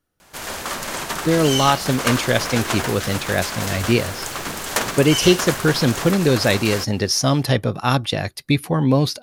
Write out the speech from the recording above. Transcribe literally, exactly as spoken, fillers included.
There are lots of interesting people with interesting ideas, but it takes a person putting those ideas into some type of object before most